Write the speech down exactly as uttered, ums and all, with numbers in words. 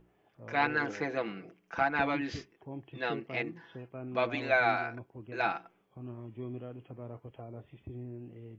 Kranang Kana Babis Nam and Babila La. Hono jomiraɗo tabaraka wa taala siftinin e